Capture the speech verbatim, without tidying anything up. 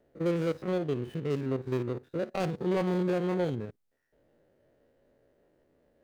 organizasyon olduğu için elli dokuz elli dokuzlar. Aynı kullanmanın bir anlamı olmuyor.